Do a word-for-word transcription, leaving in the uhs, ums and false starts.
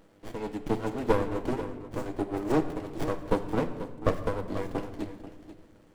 সঙ্গে যুক্ত থাকবেন যারা নতুন তাদেরকে বলবো সাবস্ক্রাইব করে পাশে থাকা বেল আইকনটি